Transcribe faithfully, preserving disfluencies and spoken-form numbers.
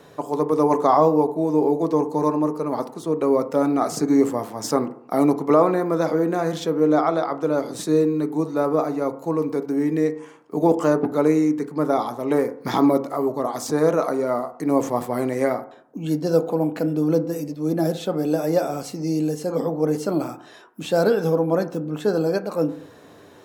qodobada warka caawa kuwada ugu door koron markan waxaad ku soo dhawaataan asiga faahfaahsan aynu ku bilawnay madaxweynaha Hirshabelle Cali Cabdullaahi Xuseen Guudlaaba ayaa kulan dadweyne ugu qayb galay degmada Cadale Maxamed Abuukar Caseer ayaa inoo faahfaahinaya ujeedada kulankan dawladda ee dadweynaha Hirshabelle ayaa ah sidii la isaga xog wareysan lahaa mashaariicda horumarinta bulshada laga dhaqan